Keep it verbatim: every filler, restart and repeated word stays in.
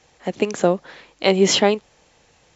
I think so. And he's trying